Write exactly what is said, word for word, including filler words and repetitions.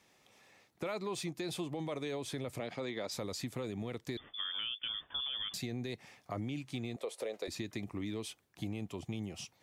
Tras los intensos bombardeos en la Franja de Gaza, la cifra de muertes asciende a mil quinientos treinta y siete, incluidos quinientos niños.